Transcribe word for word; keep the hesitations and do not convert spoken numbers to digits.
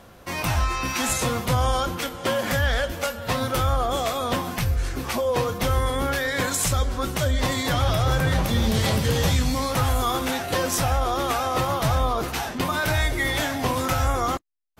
किस बात पे है तकरार, हो जाए सब तैयार, जिएंगे इमरान के साथ, मरेंगे इमरान।